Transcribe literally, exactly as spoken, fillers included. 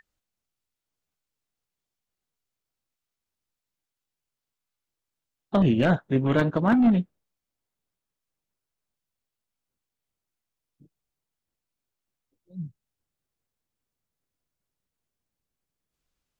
Oh iya, liburan kemana nih?